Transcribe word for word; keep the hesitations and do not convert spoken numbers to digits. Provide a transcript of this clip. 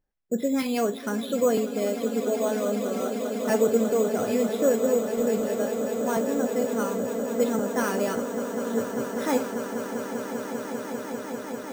我之前也有尝试过一些就是锅包肉和排骨炖豆角，因为吃了之后就会觉得，哇，真的非常非常的大量，就是太